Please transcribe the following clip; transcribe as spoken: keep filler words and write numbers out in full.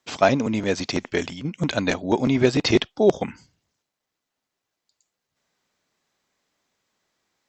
Freien Universität Berlin und an der Ruhr-Universität Bochum.